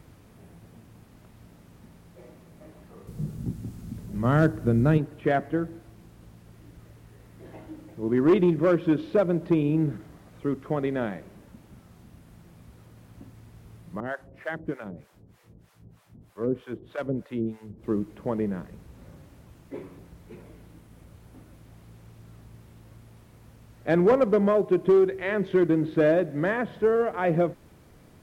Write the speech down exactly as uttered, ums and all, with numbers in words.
Mark, the ninth chapter. We'll be reading verses seventeen through twenty-nine. Mark chapter nine, verses seventeen through twenty-nine. And one of the multitude answered and said, Master, I have